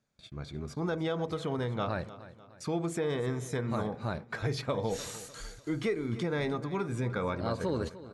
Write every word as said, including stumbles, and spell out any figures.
しましたけど、そんな宮本少年が総武線沿線の会社を受ける受けないのところで前回終わりましたけど、